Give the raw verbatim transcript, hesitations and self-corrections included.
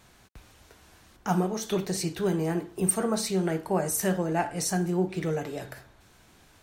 Hamabost urte zituenean informazio nahikoa ez zegoela esan digu kirolariak.